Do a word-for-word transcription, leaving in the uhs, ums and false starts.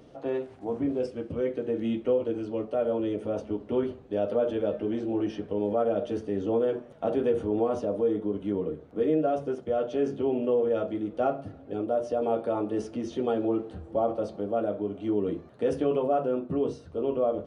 Vorbim despre proiecte de viitor de dezvoltare a unei infrastructuri, de atragere a turismului și promovarea acestei zone atât de frumoase a Văii Gurghiului. Venind astăzi pe acest drum nou reabilitat, mi-am dat seama că am deschis și mai mult poarta spre Valea Gurghiului, că este o dovadă în plus că nu doar